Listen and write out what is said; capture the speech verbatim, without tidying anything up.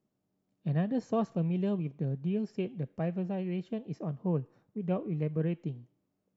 another source familiar with the deal said the privatisation is on hold without elaborating